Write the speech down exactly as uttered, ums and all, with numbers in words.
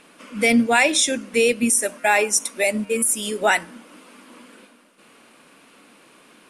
Then why should they be surprised when they see one?